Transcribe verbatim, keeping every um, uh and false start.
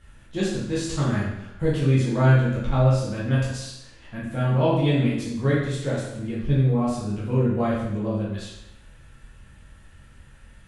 Just at this time, Hercules arrived at the palace of Admetus, and found all the inmates in great distress for the impending loss of the devoted wife and beloved mistress.